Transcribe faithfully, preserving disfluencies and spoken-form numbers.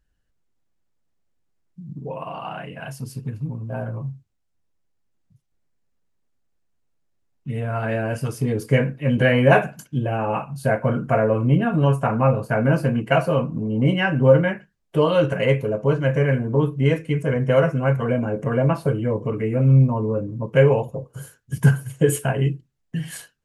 Guau, ya, eso sí que es muy largo. Ya, ya, eso sí, es que en realidad, la, o sea, con- para los niños no es tan malo. O sea, al menos en mi caso, mi niña duerme todo el trayecto. La puedes meter en el bus diez quince veinte horas, no hay problema. El problema soy yo, porque yo no duermo, no pego ojo. Entonces ahí.